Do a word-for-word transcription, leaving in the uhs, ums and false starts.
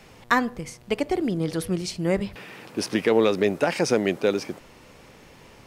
antes de que termine el dos mil diecinueve. Le explicamos las ventajas ambientales que